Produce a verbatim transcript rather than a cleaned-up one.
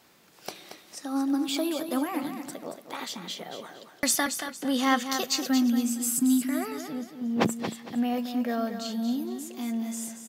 So um, let me show you what they're wearing. It's like a little fashion show. First up, we have Kit. She's wearing these sneakers, these American Girl jeans, and this